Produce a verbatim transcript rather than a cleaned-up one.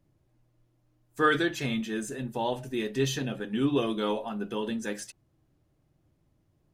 Further changes involved the addition of a new logo on the building's exterior.